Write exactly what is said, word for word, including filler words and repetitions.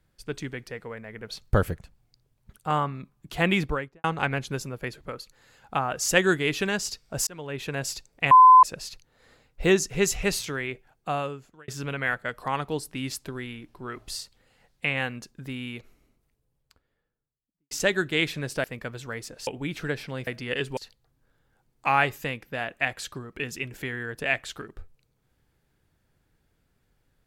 It's the two big takeaway negatives. Perfect. Um, Kendi's breakdown, I mentioned this in the Facebook post. Uh, segregationist, assimilationist, and racist. His his history of racism in America chronicles these three groups. And the segregationist I think of as racist. What we traditionally idea is what I think that X group is inferior to X group.